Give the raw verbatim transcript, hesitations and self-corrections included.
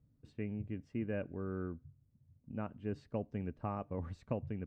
thing, you can see that we're not just sculpting the top, but we're sculpting the